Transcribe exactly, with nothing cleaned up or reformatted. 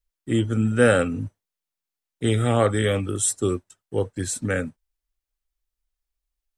Even then, he hardly understood what this meant.